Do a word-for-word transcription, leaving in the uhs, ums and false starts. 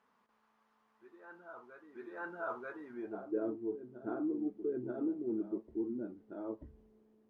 Biriya ntabwo ari ibintu bya vuba, nta n'ubukwe, nta n'umuntu dukundana, ntawe.